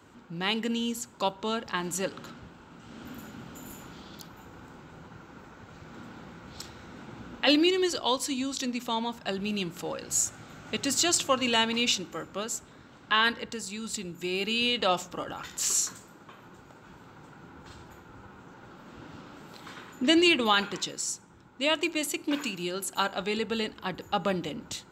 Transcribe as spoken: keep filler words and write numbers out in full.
manganese, copper and zinc. Aluminium is also used in the form of aluminium foils. It is just for the lamination purpose and it is used in varied of products. Then the advantages. They are the basic materials are available in abundant.